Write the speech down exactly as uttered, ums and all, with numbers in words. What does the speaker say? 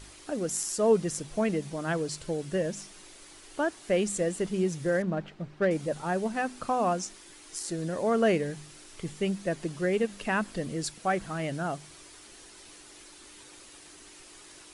I was so disappointed when I was told this, but Fay says that he is very much afraid that I will have cause, sooner or later, to think that the grade of captain is quite high enough.